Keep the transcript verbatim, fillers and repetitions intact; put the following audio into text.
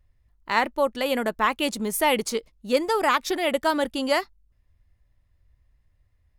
ஏர்போர்ட்ல என்னோட package miss ஆயிடுச்சு, எந்த ஒரு ஆக்ஷனும் எடுக்காம இருக்கீங்க?